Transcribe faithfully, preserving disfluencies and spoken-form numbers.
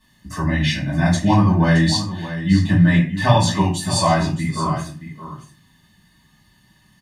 information, and that's one of the ways you can make telescopes the size of the Earth.